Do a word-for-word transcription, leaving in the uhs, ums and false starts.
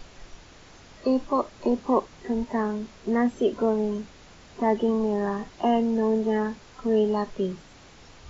epok-epok kentang, nasi goreng, daging merah, and Nyonya kuih lapis.